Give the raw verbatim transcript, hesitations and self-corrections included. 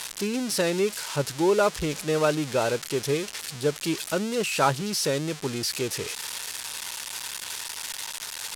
तीन सैनिक हथगोला फेंकने वाली गारद के थे, जबकि अन्य शाही सैन्य पुलिस के थे।